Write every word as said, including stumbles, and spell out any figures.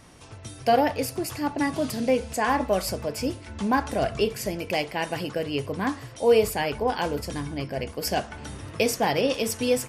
तर यसको स्थापनाको झण्डै चार वर्षपछि मात्र एक सैनिकलाई कारबाही गरिएकोमा ओएसआईको आलोचना हुने गरेको छ। यसबारे एसबीएस